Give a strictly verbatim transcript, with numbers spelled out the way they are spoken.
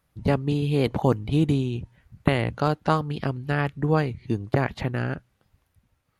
จะมีเหตุผลที่ดี แต่ก็ต้องมีอำนาจด้วยถึงจะชนะ